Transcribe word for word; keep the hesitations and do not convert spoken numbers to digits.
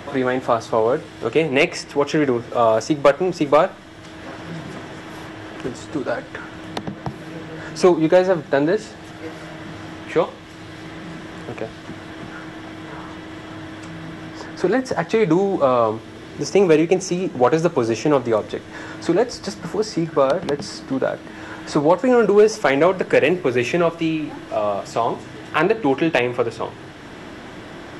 Rewind, fast forward. Okay, next, what should we do? Uh, seek button, seek bar. Let's do that. So you guys have done this? Sure? Okay. So let's actually do um, this thing where you can see what is the position of the object. So let's just before seek bar, let's do that. So what we're going to do is find out the current position of the uh, song and the total time for the song.